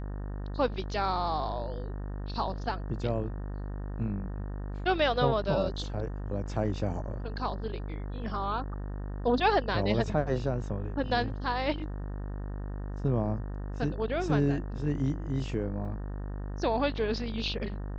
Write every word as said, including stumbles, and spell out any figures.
会比较好上，比较嗯，就没有那么的。我猜，我来猜一下好了。纯考试领域，嗯，好啊。我觉得很难诶，我来猜一下什么领域？很难猜。是吗？很，我觉得蛮难。是是医医学吗？怎么会觉得是医学？